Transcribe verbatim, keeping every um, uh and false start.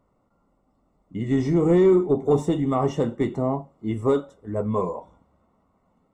Il est juré au procès du maréchal Pétain et vote la mort.